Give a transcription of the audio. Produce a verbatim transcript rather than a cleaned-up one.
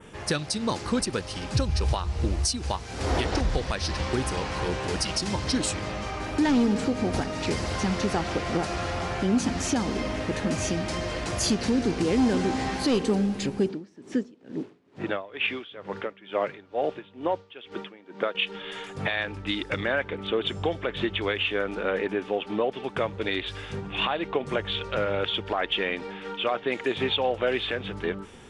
将经贸科技问题政治化、武器化，严重破坏市场规则和国际经贸秩序。滥用出口管制将制造混乱，影响效率和创新。企图堵别人的路，最终只会堵死自己的路。You know, issues several countries are involved. It's not just between the Dutch and the Americans. So it's a complex situation. Uh, it involves multiple companies, highly complex uh, supply chain. So I think this is all very sensitive.